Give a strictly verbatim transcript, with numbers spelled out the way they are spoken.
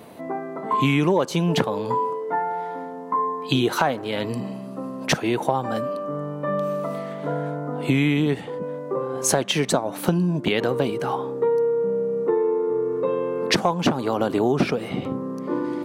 雨落京城，已亥年垂花门。雨在制造分别的味道，窗上有了流水，